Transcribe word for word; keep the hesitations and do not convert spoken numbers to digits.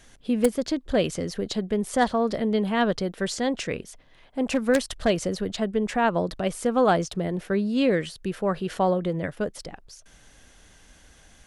He visited places which had been settled and inhabited for centuries, and traversed places which had been traveled by civilized men for years before he followed in their footsteps.